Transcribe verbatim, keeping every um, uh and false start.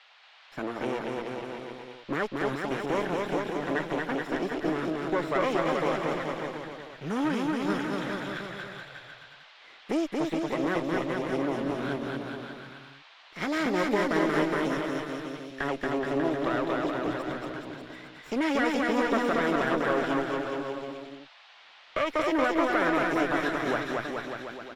Sinä jäisit muutossa vain jalkoihin. Eikä sinua kukaan ole